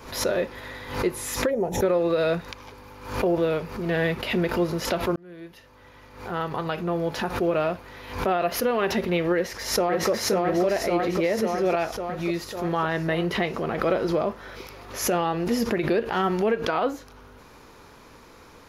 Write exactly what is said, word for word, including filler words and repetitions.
So it's pretty much got all the all the you know chemicals and stuff removed, um, unlike normal tap water. But I still don't want to take any risks, so I've got some water agent here. This is what I used for my main tank when I got it as well. So um, this is pretty good. Um, what it does